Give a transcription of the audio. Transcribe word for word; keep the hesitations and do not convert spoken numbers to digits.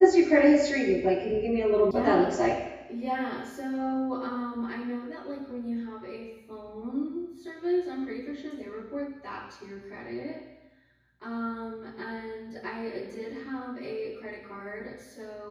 What's your credit history? Like, can you give me a little what that looks like? Yeah, so um, I know that like when you have a phone service, I'm pretty for sure they report that to your credit. Um, and I did have a credit card, so